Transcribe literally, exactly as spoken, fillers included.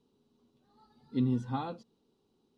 In his heart